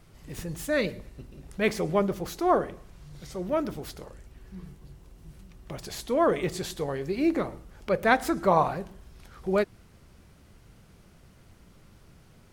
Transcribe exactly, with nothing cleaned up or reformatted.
It's insane. Makes a wonderful story. It's a wonderful story. But it's a story. It's a story of the ego. But that's a God who had